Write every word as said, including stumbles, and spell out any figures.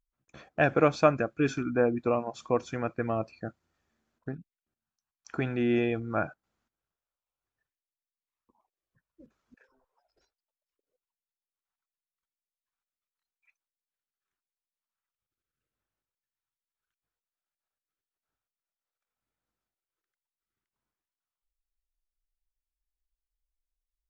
Eh, però Santi ha preso il debito l'anno scorso di matematica. Qui- Quindi, beh,